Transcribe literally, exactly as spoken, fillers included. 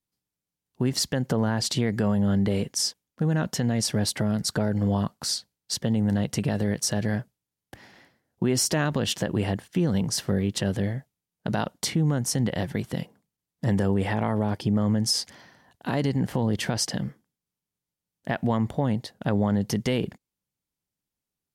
We've spent the last year going on dates. We went out to nice restaurants, garden walks, spending the night together, et cetera. We established that we had feelings for each other about two months into everything, and though we had our rocky moments, I didn't fully trust him. At one point, I wanted to date,